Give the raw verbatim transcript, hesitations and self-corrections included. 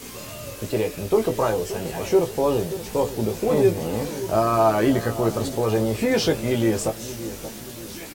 потерять не только правила сами, а еще расположение, что откуда ходит, mm-hmm. а, или какое-то расположение фишек, или